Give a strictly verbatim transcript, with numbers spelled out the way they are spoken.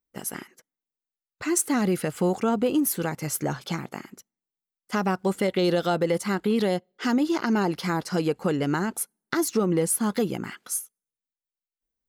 دازند. پس تعریف فوق را به این صورت اصلاح کردند. توقف غیرقابل تغییر همه عملکردهای کل مغز از جمله ساقه مغز.